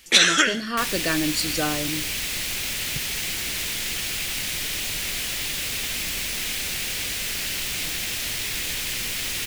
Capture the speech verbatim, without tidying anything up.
noch Den Haag gegangen zu sein.